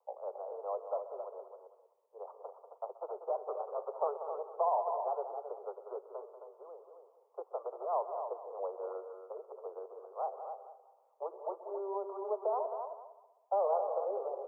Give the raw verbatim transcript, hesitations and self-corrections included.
And, uh, you know, especially when you, you know, to the detriment of the person involved. I mean, none of these things are good things to be doing to somebody else, taking away their, basically their human rights. Would, would you agree with that? Oh, absolutely.